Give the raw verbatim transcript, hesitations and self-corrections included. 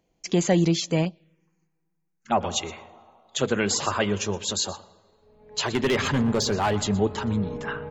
께서 이르시되 아버지, 저들을 사하여 주옵소서. 자기들이 하는 것을 알지 못함이니이다.